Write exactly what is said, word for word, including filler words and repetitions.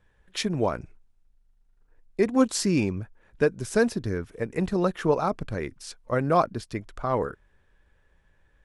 Section one. It would seem that the sensitive and intellectual appetites are not distinct powers.